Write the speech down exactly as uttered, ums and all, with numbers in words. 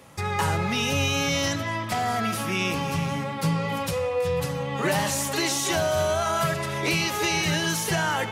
Amin, any fear. Rest assured, if you start